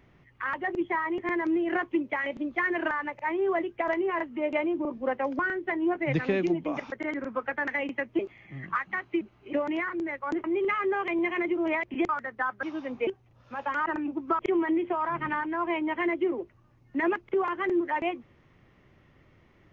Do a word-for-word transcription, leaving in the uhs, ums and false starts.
Aga bishaanii kana namni irra fincaane fincaane irraa naqanii walitti qabanii as deebi'anii gurguratan waan san yoo ta'e namni ittiin jabbatee jiru bakka tana keessatti akkatti irooniyaan namni naannoo keenya kana jiru yaa daddaabbachiisu dandeenye mataa haala gubbaatti uummanni sooraa kan naannoo keenya kana jiru namatti waa kan nu dhabee